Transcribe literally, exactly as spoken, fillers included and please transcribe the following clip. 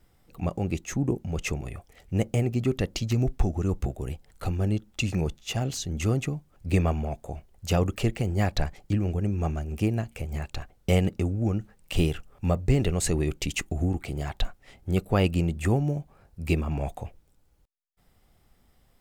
ma onge chudo mochomo yo. Ne en gi jotatije mopogore opogore kama ne ting'o Charles Njonjo gi mamoko. Jaod ker Kenyatta iluongo ni Mama Ngina Kenyatta. En e wuon ker ma bende noseweyo tich Uhuru Kenyatta. Nyikwaye gin Jomo gi mamoko.